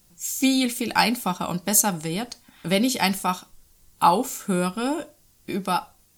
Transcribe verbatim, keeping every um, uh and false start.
viel, viel einfacher und besser wird, wenn ich einfach aufhöre, über